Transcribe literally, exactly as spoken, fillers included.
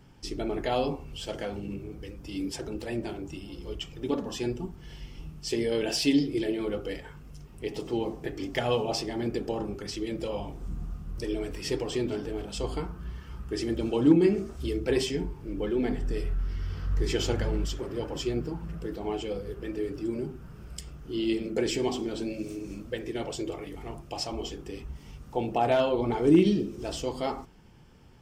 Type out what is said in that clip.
Hipermercado, cerca de un, veinte, cerca de un treinta, veintiocho, veinticuatro por ciento, seguido de Brasil y la Unión Europea. Esto estuvo explicado básicamente por un crecimiento del noventa y seis por ciento en el tema de la soja, un crecimiento en volumen y en precio. En volumen este creció cerca de un cincuenta y dos por ciento respecto a mayo de veinte veintiuno y en precio más o menos en veintinueve por ciento arriba, ¿no? Pasamos, este, comparado con abril, la soja